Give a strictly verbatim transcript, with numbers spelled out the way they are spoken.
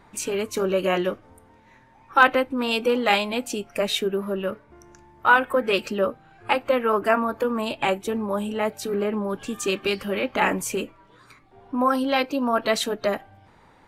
ছেড়ে চলে গেল। হঠাৎ মেয়েদের লাইনে চিৎকার শুরু হলো। অর্ক দেখলো একটা রোগা মতো মেয়ে একজন মহিলার চুলের মুঠি চেপে ধরে টানছে। মহিলাটি মোটা সোটা,